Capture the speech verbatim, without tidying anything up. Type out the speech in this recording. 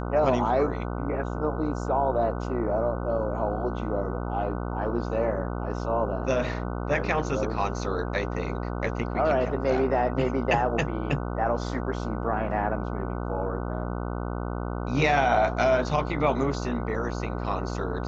No, I definitely saw that too. I don't know how old you are, but I I was there. I saw that. The, that counts as a concert, I think. I think we All can right, then maybe that. that maybe that will be that'll supersede Bryan Adams moving forward then. Yeah, uh, talking about most embarrassing concerts.